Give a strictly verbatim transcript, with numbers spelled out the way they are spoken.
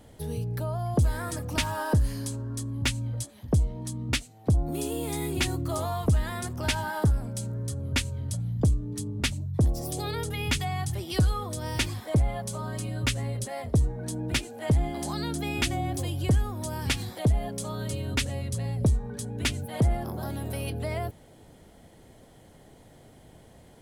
We go round the clock. Me and you go round the clock. I just wanna be there for you. I'll be there for you, baby. Be there. I wanna be there for you. I'll be there for you, baby. Be there. I wanna be there.